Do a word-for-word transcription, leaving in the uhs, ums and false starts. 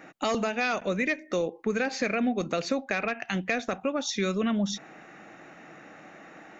El degà o director podrà ser remogut del seu càrrec en cas d'aprovació d'una moció.